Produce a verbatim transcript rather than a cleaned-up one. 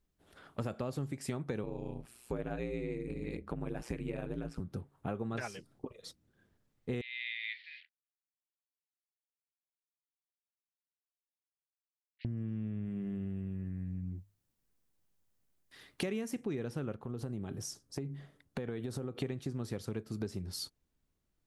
O sea, todas son ficción, pero fuera de como de la seriedad del asunto. Algo más Dale. curioso. Eh, mm, ¿Qué harías si pudieras hablar con los animales? Sí, pero ellos solo quieren chismosear sobre tus vecinos.